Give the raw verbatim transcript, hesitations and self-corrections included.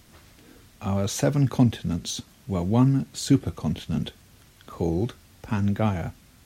Our seven continents were one supercontinent, called Pangaea.